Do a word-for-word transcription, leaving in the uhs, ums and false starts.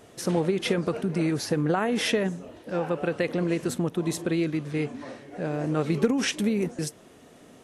Samo večje, ampak tudi vse mlajše. V preteklem letu smo tudi sprejeli dve novi društvi.